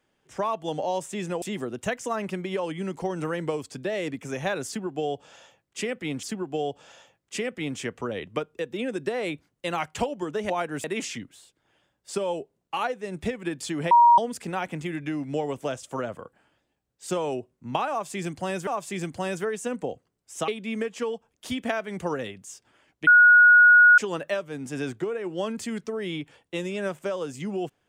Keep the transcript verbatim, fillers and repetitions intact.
problem all season receiver. The text line can be all unicorns and rainbows today because they had a Super Bowl champion, Super Bowl championship parade. But at the end of the day, in October, they had wide receiver issues. So I then pivoted to, hey, Mahomes cannot continue to do more with less forever. So my offseason plan is, offseason plan is very simple. A D Mitchell, keep having parades. Mitchell and Evans is as good a one two three in the N F L as you will